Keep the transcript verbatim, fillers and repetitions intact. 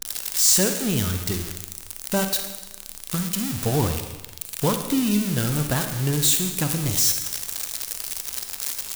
Certainly I do. But, my dear boy, what do you know about nursery governess?